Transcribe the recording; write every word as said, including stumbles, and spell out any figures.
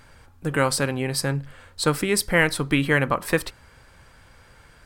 the girl said in unison. Sophia's parents will be here in about fifteen